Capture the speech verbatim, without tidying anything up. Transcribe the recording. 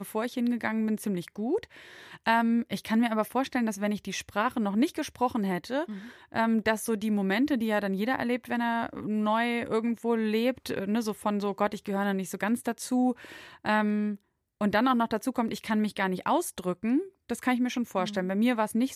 bevor ich hingegangen bin, ziemlich gut. Ähm, ich kann mir aber vorstellen, dass wenn ich die Sprache noch nicht gesprochen hätte, mhm. ähm, dass so die Momente, die ja dann jeder erlebt, wenn er neu irgendwo lebt, ne, so von so, Gott, ich gehöre da nicht so ganz dazu, ähm, und dann auch noch dazu kommt, ich kann mich gar nicht ausdrücken, das kann ich mir schon vorstellen. Mhm. Bei mir war es nicht